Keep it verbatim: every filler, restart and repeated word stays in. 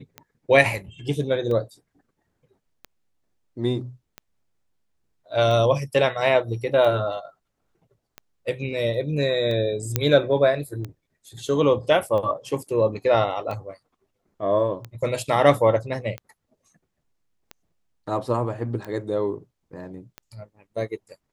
واحد جه في دماغي دلوقتي. مين؟ آه واحد طلع معايا قبل كده. ابن ابن زميلة البابا يعني في ال- في الشغل وبتاع، فشفته قبل كده على القهوة يعني. اه. ما كناش نعرفه، عرفناه هناك. انا بصراحه بحب الحاجات دي قوي يعني. أنا بحبها جدا.